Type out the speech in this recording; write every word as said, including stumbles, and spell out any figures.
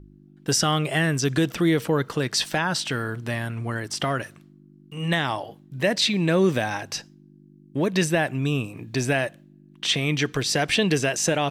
The song ends a good three or four clicks faster than where it started. Now, that you know that, what does that mean? Does that change your perception? Does that set off